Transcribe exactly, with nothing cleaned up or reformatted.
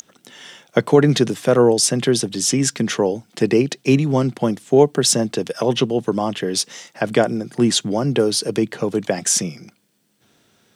According to the Federal Centers of Disease Control, to date, eighty-one point four percent of eligible Vermonters have gotten at least one dose of a COVID vaccine.